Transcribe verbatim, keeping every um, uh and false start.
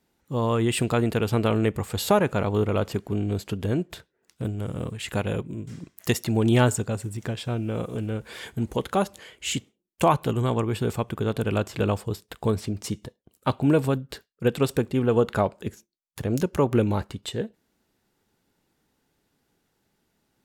E și un caz interesant al unei profesoare care a avut relație cu un student în, și care testimoniază, ca să zic așa, în, în, în podcast și toată lumea vorbește de faptul că toate relațiile au fost consimțite. Acum le văd, retrospectiv le văd ca extrem de problematice.